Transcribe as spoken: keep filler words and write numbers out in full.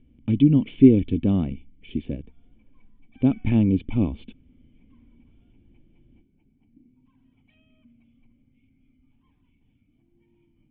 "I do not fear to die," she said. "That pang is past."